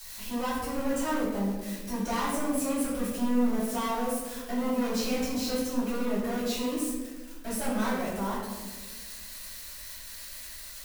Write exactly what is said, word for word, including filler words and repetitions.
He walked to the hotel with them, through dazzling scenes of perfume and of flowers, under the enchanting shifting green of great trees, or so Margaret thought.